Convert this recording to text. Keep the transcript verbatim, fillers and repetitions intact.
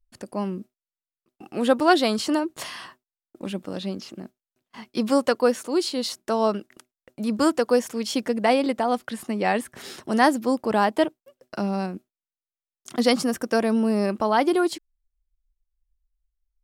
в таком... Уже была женщина, уже была женщина. И был такой случай, что... И был такой случай, когда я летала в Красноярск. У нас был куратор, э, женщина, с которой мы поладили очень.